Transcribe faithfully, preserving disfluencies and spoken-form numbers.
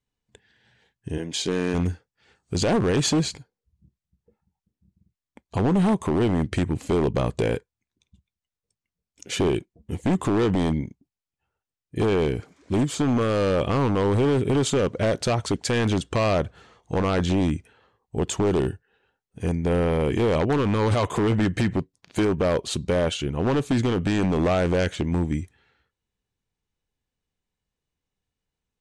You know what I'm saying? Is that racist? I wonder how Caribbean people feel about that. Shit, if you Caribbean, yeah, leave some, uh, I don't know, hit, hit us up at Toxic Tangents Pod on I G or Twitter. And, uh, yeah, I want to know how Caribbean people feel about Sebastian. I wonder if he's going to be in the live action movie.